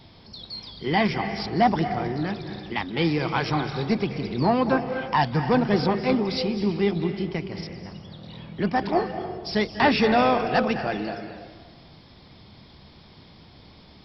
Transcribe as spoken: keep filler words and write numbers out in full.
L'agence La Bricole, la meilleure agence de détectives du monde, a de bonnes raisons, elle aussi, d'ouvrir boutique à Cassel. Le patron, c'est Agénor La Bricole.